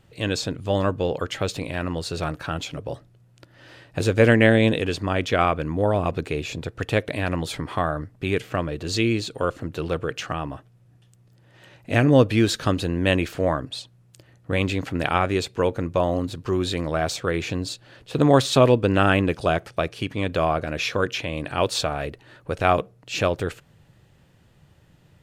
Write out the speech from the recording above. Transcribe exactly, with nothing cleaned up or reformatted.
innocent, vulnerable, or trusting animals is unconscionable. As a veterinarian, it is my job and moral obligation to protect animals from harm, be it from a disease or from deliberate trauma. Animal abuse comes in many forms, ranging from the obvious broken bones, bruising, lacerations, to the more subtle, benign neglect like keeping a dog on a short chain outside without shelter.